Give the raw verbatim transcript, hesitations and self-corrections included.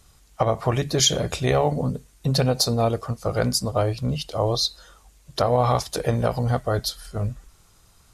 Aber politische Erklärungen und internationale Konferenzen reichen nicht aus, um dauerhafte Änderungen herbeizuführen.